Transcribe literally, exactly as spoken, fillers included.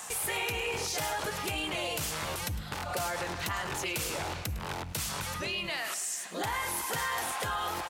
Seashell bikini, garden panty, Venus. Let's blast off.